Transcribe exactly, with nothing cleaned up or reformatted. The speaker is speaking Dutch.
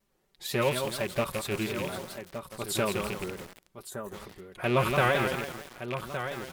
Zelfs als hij dacht dat ze ruzie maakten, wat zelden gebeurde. Hij lag daar in. Hij lag daar in.